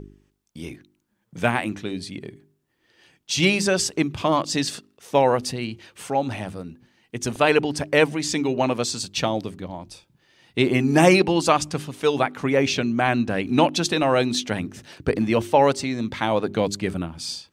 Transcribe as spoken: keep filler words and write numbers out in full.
You. That includes you. Jesus imparts his authority from heaven. It's available to every single one of us as a child of God. It enables us to fulfill that creation mandate, not just in our own strength, but in the authority and power that God's given us.